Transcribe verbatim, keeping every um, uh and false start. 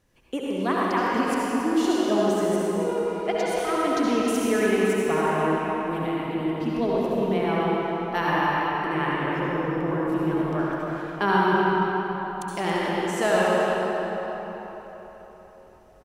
It left out these crucial illnesses that just happen to be experienced by women, you know, people with female uh, anatomy, who were born female at birth. Um, and so